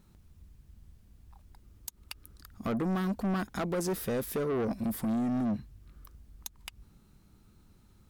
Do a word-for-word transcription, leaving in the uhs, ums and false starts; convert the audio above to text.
Odumankuma abɔdze fɛɛfɛw wɔ mfonyin no mu.